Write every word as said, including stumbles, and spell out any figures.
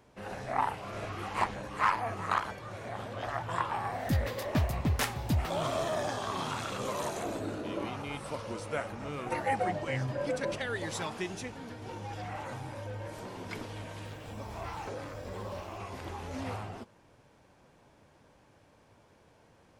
What was that move? They're everywhere. You took care of yourself, didn't you?